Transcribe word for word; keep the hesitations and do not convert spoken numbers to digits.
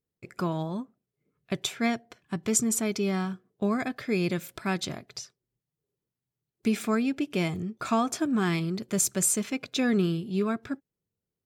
goal, a trip, a business idea, or a creative project. Before you begin, call to mind the specific journey you are preparing